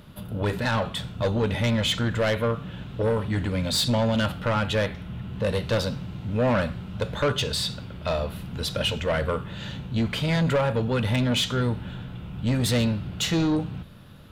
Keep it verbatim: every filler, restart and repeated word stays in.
without a wood hanger screwdriver, or you're doing a small enough project that it doesn't warrant the purchase of the special driver, you can drive a wood hanger screw using two